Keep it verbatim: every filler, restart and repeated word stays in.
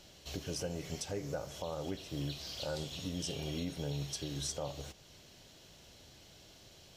because then you can take that fire with you and use it in the evening to start the